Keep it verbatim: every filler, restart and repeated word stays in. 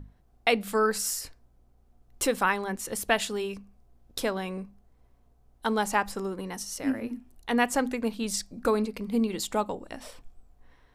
adverse to violence, especially killing, unless absolutely necessary. Mm-hmm. And that's something that he's going to continue to struggle with.